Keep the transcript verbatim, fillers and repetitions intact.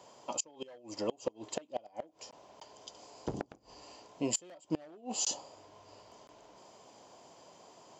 That's all the holes drilled, so we'll take that out. You can see that's my holes.